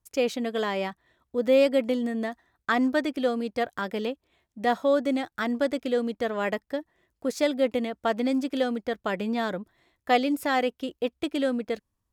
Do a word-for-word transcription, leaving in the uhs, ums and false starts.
സ്റ്റേഷനുകളായ ഉദയഗഡിൽ നിന്ന് അൻപത് കിലോമീറ്റർ അകലെ, ദഹോദിന് അൻപത് കിലോമീറ്റർ വടക്ക്, കുശൽഗഢിന് പതിനഞ്ച് കിലോമീറ്റർ പടിഞ്ഞാറും കലിൻസാരയ്ക്ക് എട്ട് കിലോമീറ്റർ